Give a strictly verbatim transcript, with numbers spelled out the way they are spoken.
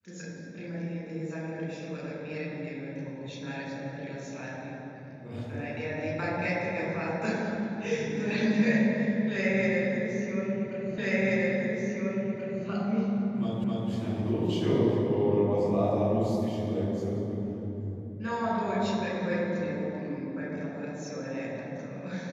Prima di dell'esame non riuscivo a dormire, quindi mi mettevo a cucinare solo per rilassarmi. Non hai idea dei banchetti che ho fatto durante le lezioni con i le lezioni con gli esami. Ma ma cucinavi dolci o tipo roba salata, arrostici, sai, queste cose qui? No, dolci, perché poi tenevo comunque anche la colazione, tanto